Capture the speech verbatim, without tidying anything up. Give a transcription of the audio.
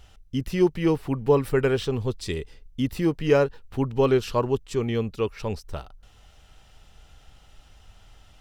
ইথিওপীয় football federation হচ্ছে ইথিওপিয়ার ফুটবলের সর্বোচ্চ নিয়ন্ত্রক সংস্থা